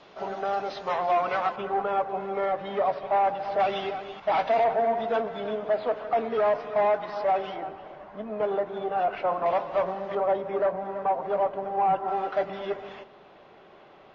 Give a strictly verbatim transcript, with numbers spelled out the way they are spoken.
كنا نسمع أو نعقل ما كنا في أصحاب السعير فاعترفوا بذنبهم فسحقا لأصحاب السعير. إن الذين يخشون ربهم بالغيب لهم مغفرة وأجر كبير.